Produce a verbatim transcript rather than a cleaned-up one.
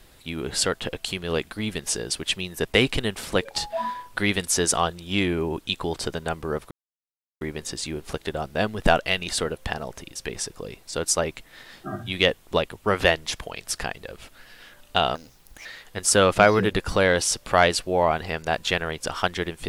you start to accumulate grievances, which means that they can inflict grievances on you equal to the number of grievances you inflicted on them without any sort of penalties, basically. So it's like you get like revenge points, kind of. Um, and so if I were to declare a surprise war on him, that generates one hundred